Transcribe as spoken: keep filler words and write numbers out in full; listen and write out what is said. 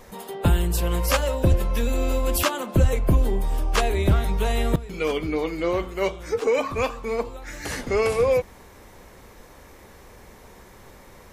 I ain't tryna tell you what to do, we're tryna play cool. Baby, I ain't playing with you. No, no, no, no.